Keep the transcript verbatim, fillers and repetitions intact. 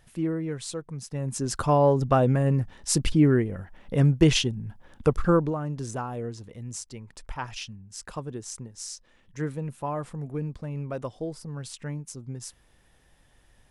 inferior circumstances called by men superior, ambition, the purblind desires of instinct, passions, covetousness, driven far from Gwynplaine by the wholesome restraints of Miss